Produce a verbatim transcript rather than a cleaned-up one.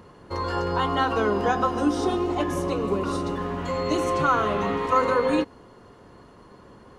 Another revolution extinguished. This time, further re-